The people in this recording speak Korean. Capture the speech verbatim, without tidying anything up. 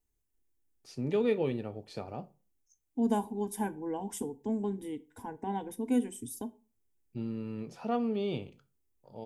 진격의 거인이라고 혹시 알아? 어, 나 그거 잘 몰라. 혹시 어떤 건지 간단하게 소개해 줄 수 있어? 음, 사람이